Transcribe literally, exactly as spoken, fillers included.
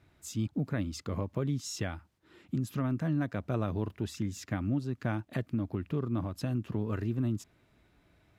ukraińskiego Polissia. Instrumentalna kapela hurtu Silska Muzyka etnokulturnego centru Rivneńskiego